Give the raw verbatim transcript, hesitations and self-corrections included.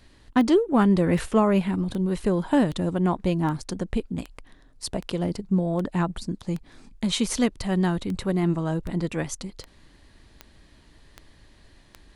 "I do wonder if Florrie Hamilton will feel hurt over not being asked to the picnic," speculated Maud absently, as she slipped her note into an envelope and addressed it.